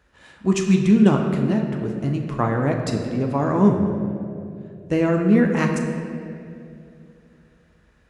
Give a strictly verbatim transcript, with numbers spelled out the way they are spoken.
which we do not connect with any prior activity of our own. They are mere acts